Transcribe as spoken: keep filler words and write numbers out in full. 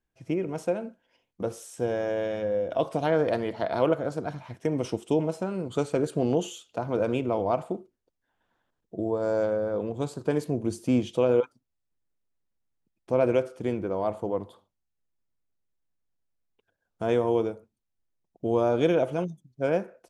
كتير مثلا. بس آه، اكتر حاجه يعني ه- هقول لك مثلا اخر حاجتين بشوفتهم، مثلا مسلسل اسمه النص بتاع احمد امين لو عارفه، و- ومسلسل تاني اسمه برستيج طالع دلوقتي. طالع دلوقتي ترند لو عارفه برضه. ايوه هو ده. وغير الافلام والمسلسلات